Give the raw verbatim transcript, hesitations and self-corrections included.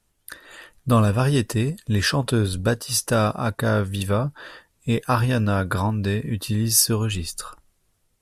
Dans la variété, les chanteuses Battista Acquaviva et Ariana Grande utilisent ce registre.